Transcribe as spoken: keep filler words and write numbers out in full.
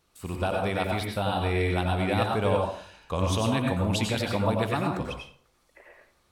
disfrutar de la fiesta de la Navidad, pero con sones, con músicas y con bailes flamencos.